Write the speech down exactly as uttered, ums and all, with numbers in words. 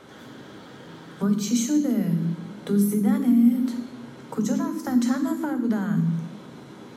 وای چی شده؟ دزدیدنت؟ کجا رفتن؟ چند نفر بودن؟